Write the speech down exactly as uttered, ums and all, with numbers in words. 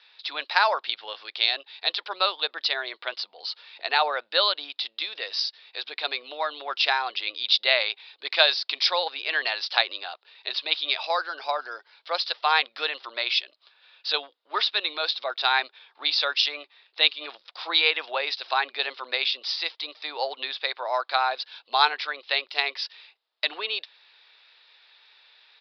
to empower people if we can, and to promote libertarian principles. And our ability to do this is becoming more and more challenging each day because control of the internet is tightening up. And it's making it harder and harder for us to find good information. So we're spending most of our time researching, thinking of creative ways to find good information, sifting through old newspaper archives, monitoring think tanks, and we need